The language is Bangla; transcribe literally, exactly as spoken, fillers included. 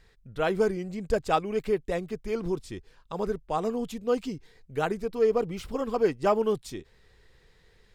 ড্রাইভার ইঞ্জিনটা চালু রেখে ট্যাঙ্কে তেল ভরছে। আমাদের পালানো উচিত নয় কি? গাড়িতে তো এবার বিস্ফোরণ হবে যা মনে হচ্ছে।